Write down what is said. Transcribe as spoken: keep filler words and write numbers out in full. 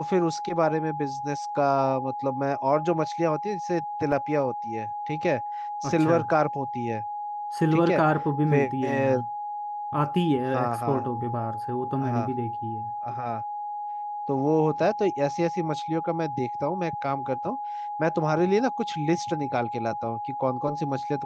तो फिर उसके बारे में बिजनेस का मतलब मैं, और जो मछलियां होती है जैसे तिलापिया होती है, ठीक है, अच्छा। सिल्वर कार्प होती है, ठीक सिल्वर है, कार्प भी मिलती है फिर यहाँ, आती है हाँ एक्सपोर्ट हाँ होके बाहर से, वो तो मैंने हाँ भी देखी है। हाँ, तो वो होता है, तो ऐसी ऐसी मछलियों का मैं देखता हूँ, मैं एक काम करता हूँ, मैं तुम्हारे लिए ना कुछ लिस्ट निकाल के लाता हूँ कि कौन कौन सी मछलियां